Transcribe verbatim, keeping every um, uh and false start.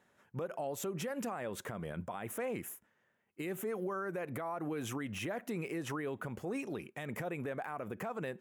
but also Gentiles come in by faith. If it were that God was rejecting Israel completely and cutting them out of the covenant,